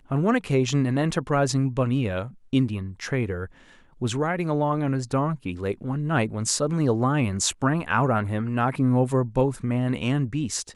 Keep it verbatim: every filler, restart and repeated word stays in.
On one occasion, an enterprising Baniya, Indian trader, was riding along on his donkey late one night when suddenly a lion sprang out on him, knocking over both man and beast.